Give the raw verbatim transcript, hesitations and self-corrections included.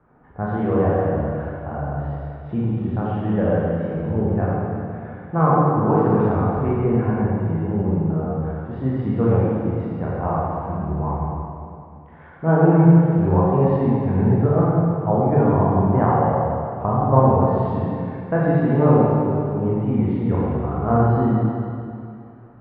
它是由两个呃心理咨商师的节目这样子。那我为什么想要推荐他的节目呢？就是其中有一集是讲到死亡。那因为死亡这件事情，可能你说嗯好远好无聊哦，好像不关我的事。但其实因为我我年纪也是有的嘛，那是